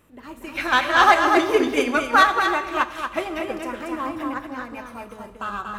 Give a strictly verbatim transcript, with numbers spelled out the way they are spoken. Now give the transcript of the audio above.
ได้สิคะได้ยินดีมากๆเลยค่ะถ้าอย่างนั้นเดี๋ยวจะให้น้องพนักงานเนี่ยคอยเดินตาม